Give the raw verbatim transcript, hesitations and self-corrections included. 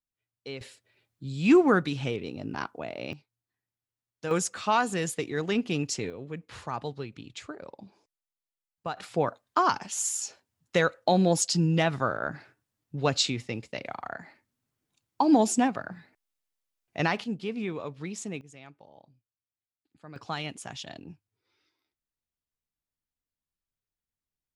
if you were behaving in that way, those causes that you're linking to would probably be true. But for us, they're almost never what you think they are. Almost never. And I can give you a recent example from a client session.